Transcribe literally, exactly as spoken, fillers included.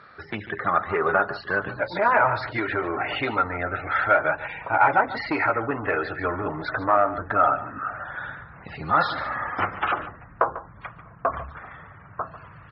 The thief to come up here without disturbing us. May I ask you to humour me a little further? I'd like to see how the windows of your rooms command the garden. If you must.